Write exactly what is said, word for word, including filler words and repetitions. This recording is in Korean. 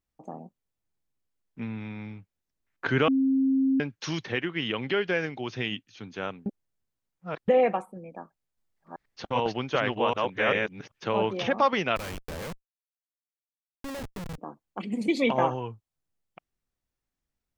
맞아요. 음, 그런 두 대륙이 연결되는 곳에 존재함. 네, 맞습니다. 저 뭔지 알 것 같은데, 저 어디요? 케밥이 나라인가요? 아닙니다. 아닙니다. 어,